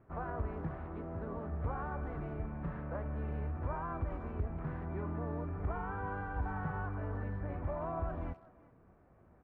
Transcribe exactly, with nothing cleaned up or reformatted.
Хвали Ісус, славний Він, такий славний Він, йому слава, величний Боже.